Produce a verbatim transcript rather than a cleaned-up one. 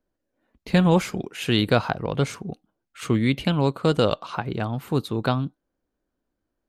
天螺属是一个海螺的属，属于天螺科的海洋腹足纲。